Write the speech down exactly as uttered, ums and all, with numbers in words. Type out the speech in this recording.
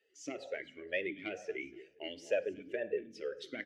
Suspects remain in custody. All seven defendants are expected